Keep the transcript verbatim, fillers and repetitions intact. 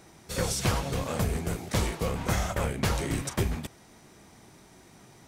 Es gab nur einen Geber, einer geht in